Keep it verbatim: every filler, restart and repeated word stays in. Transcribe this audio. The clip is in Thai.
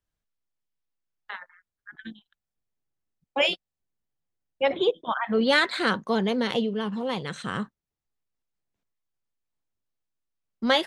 เฮ้ยงั้นพี่ขออนุญาตถามก่อนได้ไหมอายุเราเท่าไหร่นะคะไม่